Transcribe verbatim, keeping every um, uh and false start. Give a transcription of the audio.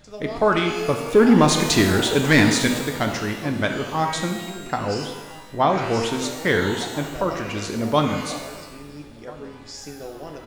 A party of thirty musketeers advanced into the country and met with oxen, cows, wild horses, hares, and partridges in abundance. Every single one of